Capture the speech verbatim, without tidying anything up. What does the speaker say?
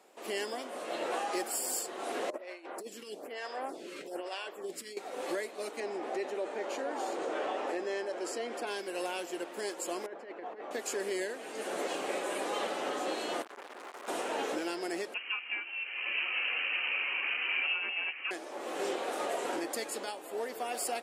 camera. It's a digital camera that allows you to take great looking digital pictures, and then at the same time it allows you to print. So I'm going to take a quick picture here, and then I'm going to hit print. And it takes about forty-five seconds.